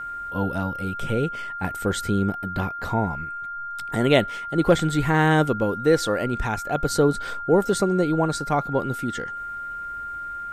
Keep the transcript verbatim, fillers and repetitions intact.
O L A K, at first team dot com. And again, any questions you have about this or any past episodes, or if there's something that you want us to talk about in the future,